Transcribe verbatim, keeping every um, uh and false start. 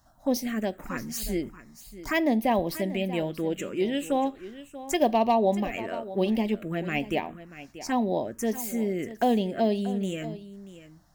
或是它的款式，它能在我身边留多久，也就是说这个包包我买了我应该就不会卖掉。像我这次二零二一年